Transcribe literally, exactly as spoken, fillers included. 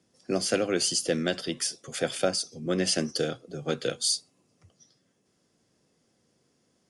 lance alors le système Matrix pour faire face au Money Center de Reuters.